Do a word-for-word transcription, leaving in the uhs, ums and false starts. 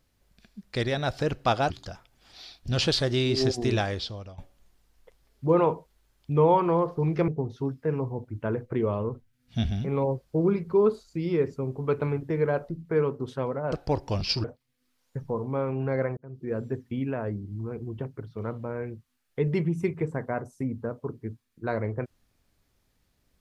querían hacer pagar. No sé si allí se Uh, estila eso o no. bueno, no, no, son que me consulten los hospitales privados. Ujú. En los públicos sí, eh, son completamente gratis, pero tú sabrás, Por consulta. se forman una gran cantidad de filas y mu- muchas personas van. Es difícil que sacar cita porque la gran cantidad